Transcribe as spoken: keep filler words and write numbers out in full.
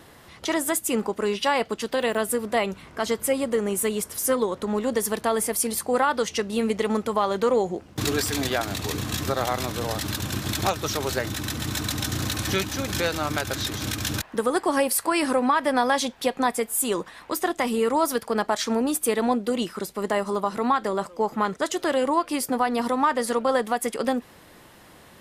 Через застінку проїжджає по чотири рази в день. Каже, це єдиний заїзд в село, тому люди зверталися в сільську раду, щоб їм відремонтували дорогу. Дуже сильно ями були, зараз гарна дорога. Але то що возенько. Чуть-чуть би на метр шість. До Великогаївської громади належить п'ятнадцять сіл. У стратегії розвитку на першому місці ремонт доріг, розповідає голова громади Олег Кохман. За чотири роки існування громади зробили двадцять один